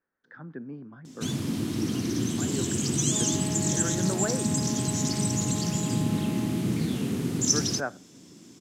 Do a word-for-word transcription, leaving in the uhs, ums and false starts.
Come to me, my burden. My yoke is carry in the way. Verse seven.